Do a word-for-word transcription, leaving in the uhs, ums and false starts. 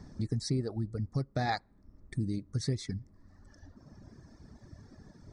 You can see that we've been put back to the position